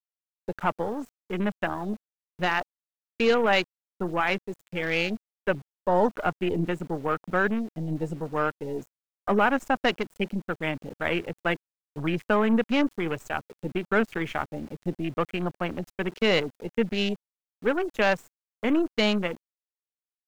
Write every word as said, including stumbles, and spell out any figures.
the couples in the film that feel like the wife is carrying the bulk of the invisible work burden. And invisible work is a lot of stuff that gets taken for granted, right? It's like refilling the pantry with stuff. It could be grocery shopping. It could be booking appointments for the kids. It could be really just anything that